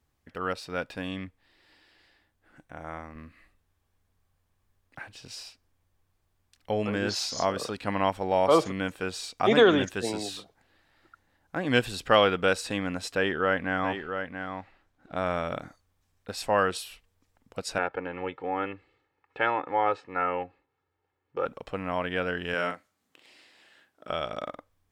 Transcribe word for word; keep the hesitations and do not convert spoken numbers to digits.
the rest of that team. Um, I just Ole Miss obviously coming off a loss Both, to Memphis. I think Memphis is. I think Memphis is probably the best team in the state right now. State right now, uh, as far as what's happened in week one, talent wise, no, but putting it all together, yeah. Uh,